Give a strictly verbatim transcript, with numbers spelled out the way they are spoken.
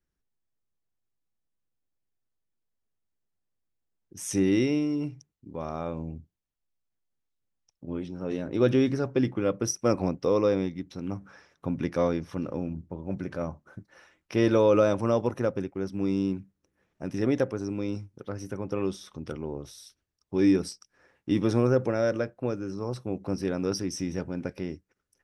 Sí, wow. Uy, no sabía. Igual yo vi que esa película, pues, bueno, como todo lo de Mel Gibson, ¿no? Complicado y fun- un poco complicado. Que lo, lo habían funado porque la película es muy antisemita, pues es muy racista contra los, contra los judíos. Y pues uno se pone a verla como desde esos ojos, como considerando eso, y sí se da cuenta que